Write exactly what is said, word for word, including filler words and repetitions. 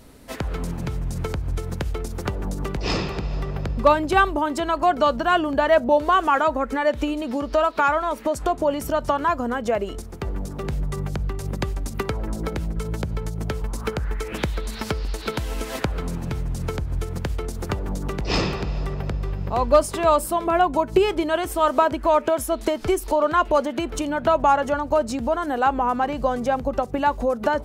गंजाम भंजनगर ददरा लुंडारे बोमा माड़ घटना तीन गुरुतर कारण अस्पष्ट पुलिस तनाघना जारी। अगस्ट रे असंभाल गोटे दिन में सर्वाधिक अठरश तेतीस कोरोना पॉजिटिव चिन्हट बार जन जीवन नेला महामारी। गंजाम को टपिला खोर्धा